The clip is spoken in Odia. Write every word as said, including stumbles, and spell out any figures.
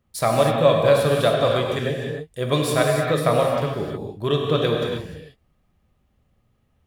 ସାମରିକ ଅଭ୍ୟାସରୁ ଜାତ ହୋଇଥିଲେ ଏବଂ ଶାରୀରିକ ସାମର୍ଥ୍ୟକୁ ଗୁରୁତ୍ୱ ଦେଉଥିଲେ।